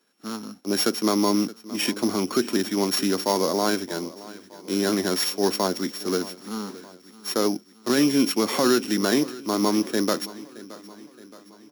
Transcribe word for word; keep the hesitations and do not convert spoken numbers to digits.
Mm. And they said to my mum, you should come home quickly if you want to see your father alive again. He only has four or five weeks to live. Mm. So arrangements were hurriedly made. My mum came back